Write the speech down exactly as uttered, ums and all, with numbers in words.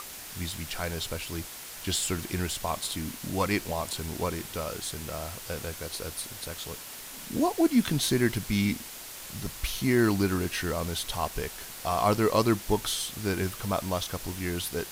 vis-a-vis China especially, just sort of in response to what it wants and what it does, and uh, that, that's, that's, that's excellent. What would you consider to be the peer literature on this topic? Uh, are there other books that have come out in the last couple of years that